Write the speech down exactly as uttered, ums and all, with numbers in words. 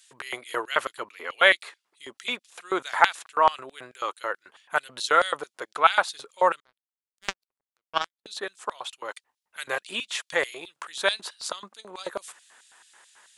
Being irrevocably awake, you peep through the half-drawn window curtain and observe that the glass is ornamented with in frostwork, and that each pane presents something like a